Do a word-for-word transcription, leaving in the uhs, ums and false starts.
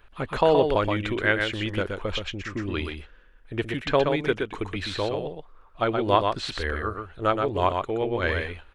I call upon you to answer me that question truly, and if you tell me that it could be so, I will not despair, and I will not go away,